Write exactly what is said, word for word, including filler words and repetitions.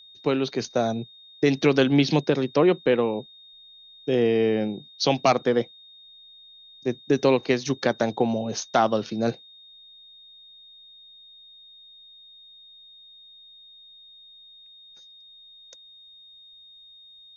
pueblos que están dentro del mismo territorio, pero eh, son parte de, de, de todo lo que es Yucatán como estado al final.